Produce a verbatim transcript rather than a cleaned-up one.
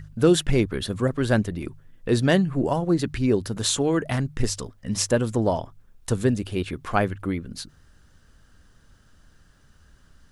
Those papers have represented you as men who always appeal to the sword and pistol instead of the law to vindicate your private grievance.